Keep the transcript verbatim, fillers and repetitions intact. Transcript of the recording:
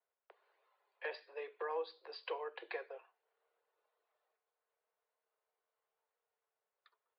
as they browsed the store together.